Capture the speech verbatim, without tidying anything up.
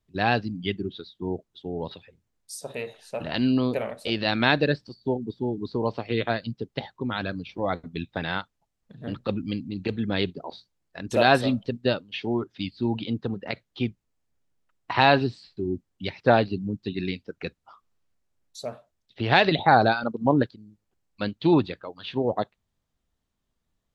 لازم يدرس السوق بصورة صحيحة. صحيح، صح. لأنه كلامك صح. إذا ما درست السوق بصورة بصورة صحيحة، أنت بتحكم على مشروعك بالفناء من مهم. قبل من من قبل ما يبدأ أصلا. أنت صح، لازم صح. تبدأ مشروع في سوق أنت متأكد هذا السوق يحتاج المنتج اللي أنت تقدمه. صح. في هذه الحالة أنا بضمن لك إن منتوجك أو مشروعك